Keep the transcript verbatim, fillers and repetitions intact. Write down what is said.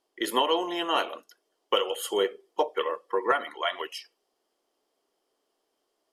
is not only an island, but also a popular programming language.